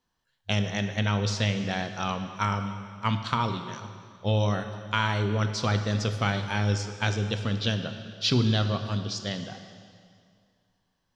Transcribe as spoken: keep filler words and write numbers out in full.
and and and I was saying that um, I'm I'm poly now, or I want to identify as as a different gender. She would never understand that.